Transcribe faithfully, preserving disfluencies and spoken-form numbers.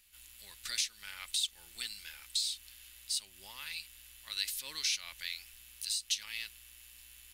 or pressure maps or wind maps. So why are they photoshopping this giant